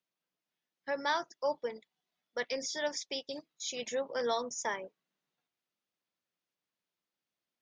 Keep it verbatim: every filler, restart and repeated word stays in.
Her mouth opened, but instead of speaking she drew a long sigh.